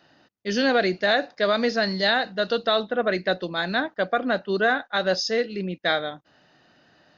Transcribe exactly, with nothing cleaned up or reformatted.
És una veritat que va més enllà de tota altra veritat humana que per natura ha de ser limitada.